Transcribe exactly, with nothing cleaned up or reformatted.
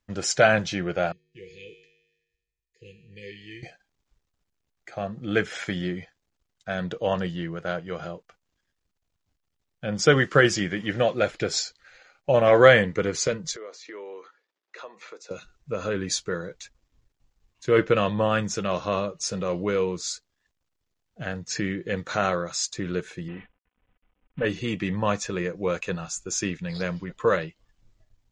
understand you without your help, can't know you, can't live for you and honour you without your help. And so we praise you that you've not left us on our own, but have sent to us your Comforter, the Holy Spirit, to open our minds and our hearts and our wills and to empower us to live for you. May he be mightily at work in us this evening, then we pray.